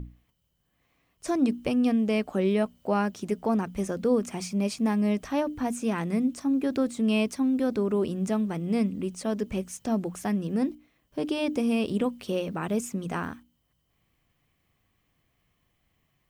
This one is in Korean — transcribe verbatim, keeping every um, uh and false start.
천육백 년대 권력과 기득권 앞에서도 자신의 신앙을 타협하지 않은 청교도 중에 청교도로 인정받는 리처드 백스터 목사님은 회개에 대해 이렇게 말했습니다.